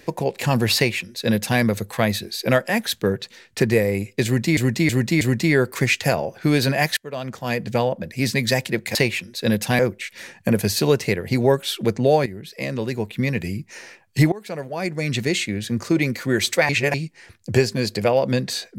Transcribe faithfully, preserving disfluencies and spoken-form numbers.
difficult conversations in a time of a crisis. And our expert today is Rudir, Rudir, Rudir, Rudir Krishtel, who is an expert on client development. He's an executive conversations and a time coach and a facilitator. He works with lawyers and the legal community. He works on a wide range of issues, including career strategy, business development,